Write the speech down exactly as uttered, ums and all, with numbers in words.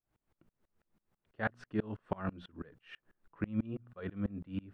Catskill Farms Rich, creamy, vitamin D